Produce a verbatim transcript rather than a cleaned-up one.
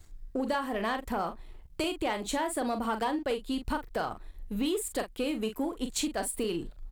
उदाहरणार्थ, ते त्यांच्या समभागांपैकी फक्त वीस टक्के विकू इच्छित असतील.